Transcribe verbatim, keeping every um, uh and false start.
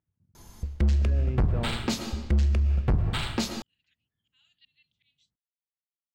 É, então.